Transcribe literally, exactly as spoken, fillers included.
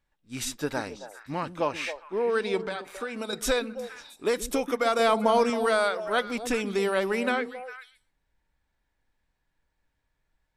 yesterday. My gosh, we're already about three minutes in. Let's talk about our Māori uh, rugby team there, eh, Reno?